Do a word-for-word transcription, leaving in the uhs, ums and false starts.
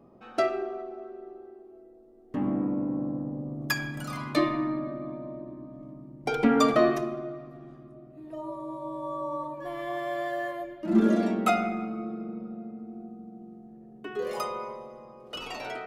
Lumen.